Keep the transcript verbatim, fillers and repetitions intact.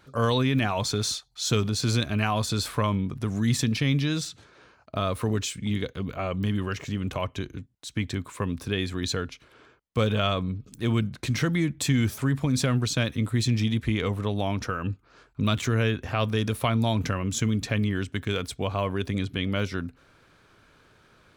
early analysis. So this isn't analysis from the recent changes, uh, for which you uh, maybe Rich could even talk to speak to from today's research. But um, it would contribute to three point seven percent increase in G D P over the long term. I'm not sure how, how they define long term. I'm assuming ten years because that's well, how everything is being measured.